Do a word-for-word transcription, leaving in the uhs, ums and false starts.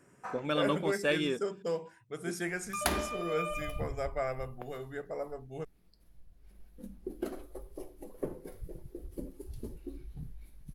Como ela não eu consegue... Seu tom. Você chega a se censurou assim pra usar a palavra burra. Eu vi a palavra burra.